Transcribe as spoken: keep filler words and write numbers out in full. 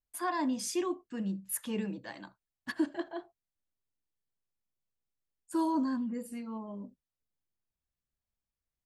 さらにシロップにつけるみたいな。そうなんですよ。